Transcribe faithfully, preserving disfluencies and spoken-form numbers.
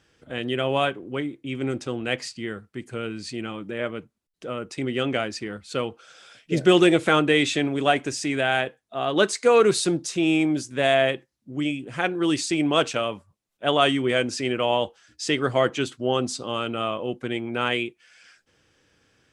And you know what? Wait even until next year, because, you know, they have a, a team of young guys here. So he's yeah. building a foundation. We like to see that. Uh, let's go to some teams that we hadn't really seen much of. L I U, we hadn't seen it all. Sacred Heart just once on uh, opening night.